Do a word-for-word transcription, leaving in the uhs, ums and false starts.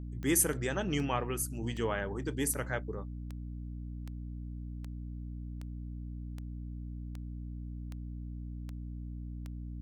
Base रख दिया ना, न्यू मार्वल्स मूवी जो आया वही तो बेस रखा है पूरा।